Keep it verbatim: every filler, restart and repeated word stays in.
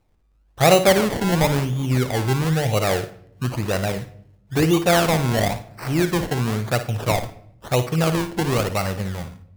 भारतारि सिनेमानि गिबि आइजोनि महराव मिथिजानाय देबिका रानीआ जि दशकनि जाफुंसार सावथुनारि केरियार बानायदोंमोन।